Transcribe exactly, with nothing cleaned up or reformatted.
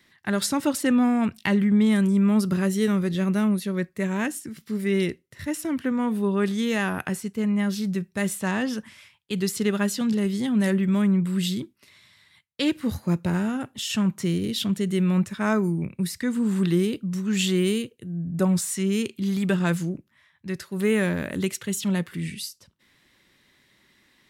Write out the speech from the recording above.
Alors, sans forcément allumer un immense brasier dans votre jardin ou sur votre terrasse, vous pouvez très simplement vous relier à, à cette énergie de passage et de célébration de la vie en allumant une bougie. Et pourquoi pas chanter, chanter des mantras ou, ou ce que vous voulez, bouger, danser, libre à vous de trouver euh, l'expression la plus juste.